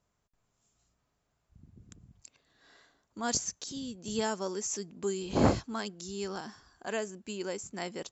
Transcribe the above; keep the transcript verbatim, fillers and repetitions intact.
морские дьяволы судьбы могила разбилась на вертолет